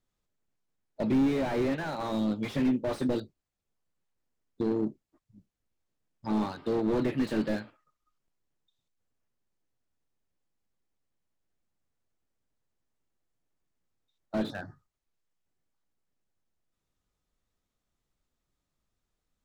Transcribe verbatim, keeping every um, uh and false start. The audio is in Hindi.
अभी ये आई है ना मिशन इम्पॉसिबल, तो हाँ तो वो देखने चलता है। अच्छा।